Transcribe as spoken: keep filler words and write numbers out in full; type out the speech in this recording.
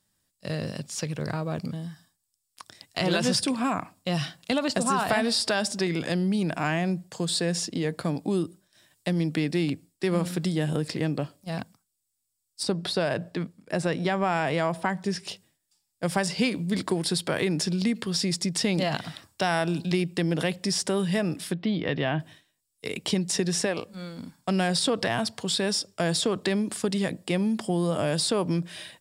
øh, at så kan du ikke arbejde med... Eller, eller hvis du har. Ja, eller hvis altså, du har, det er faktisk ja. største del af min egen proces i at komme ud af min B D, det var mm. fordi, jeg havde klienter. Ja. Så, så det, altså, jeg var, jeg var faktisk... Jeg var faktisk helt vildt god til at spørge ind til lige præcis de ting, ja. der ledte dem et rigtigt sted hen, fordi at jeg øh, kendte til det selv. Mm. Og når jeg så deres proces, og jeg så dem få de her gennembrud, og jeg så dem